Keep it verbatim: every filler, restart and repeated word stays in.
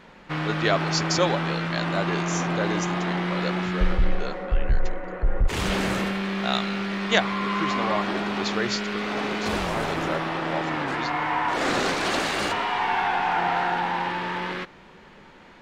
The Diablo six, on the other hand, that is that is the dream car. That will forever be the millionaire dream car. Um, yeah, we're cruising along with this race. It's pretty cool so far. The track is well for no reason.